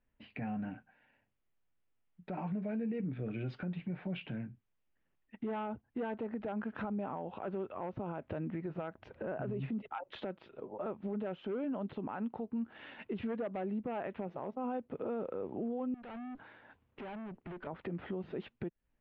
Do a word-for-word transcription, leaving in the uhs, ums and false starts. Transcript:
Ich gerne da auch eine Weile leben würde. Das könnte ich mir vorstellen. Ja, ja, der Gedanke kam mir auch. Also außerhalb dann, wie gesagt. Äh, also ich Mhm. finde die Altstadt äh, wunderschön und zum Angucken. Ich würde aber lieber etwas außerhalb äh, wohnen, dann gern mit Blick auf den Fluss. Ich bin